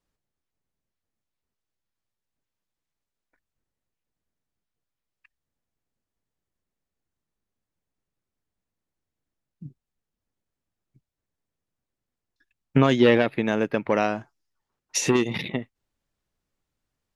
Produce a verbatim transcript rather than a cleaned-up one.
No llega a final de temporada. Sí,